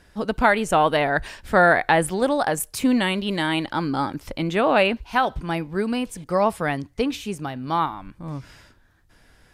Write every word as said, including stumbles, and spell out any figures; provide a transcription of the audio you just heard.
The party's all there for as little as two ninety-nine a month. Enjoy. Help, my roommate's girlfriend thinks she's my mom. Oof.